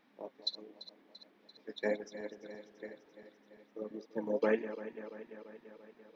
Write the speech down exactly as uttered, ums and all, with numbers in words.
mobile